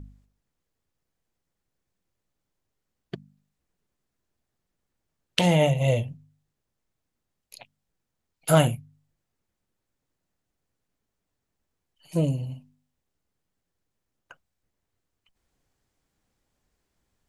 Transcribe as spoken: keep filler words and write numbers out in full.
ええ、ええ、はい。うん。